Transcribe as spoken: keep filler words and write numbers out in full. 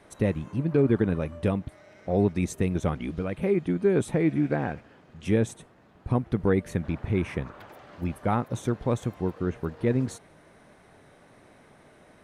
steady. Even though they're going to, like, dump all of these things on you. Be like, hey, do this, hey, do that. Just pump the brakes and be patient. We've got a surplus of workers. We're getting